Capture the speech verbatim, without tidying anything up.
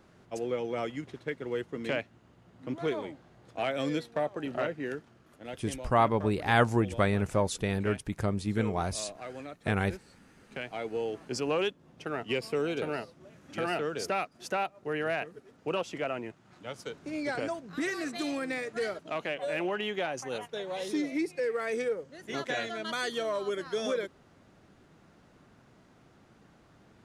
I will allow you to take it away from me. Okay. Completely. No. I own this property right, right here. And I Which is probably average by N F L standards, okay. becomes even so, less. Uh, I will not and I. Okay. I will. Is it loaded? Turn around. Yes, sir. It Turn is. around. Turn yes, around. Sir, it is. Stop. Stop. Where you're at. What else you got on you? That's it. He ain't got okay. no business doing that there. Okay. And where do you guys live? Stay right here. He stay right here. He okay. came in my yard with a gun. With a